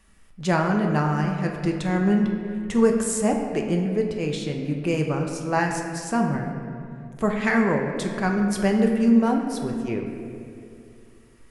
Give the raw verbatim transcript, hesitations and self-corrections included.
John and I have determined to accept the invitation you gave us last summer for Harold to come and spend a few months with you.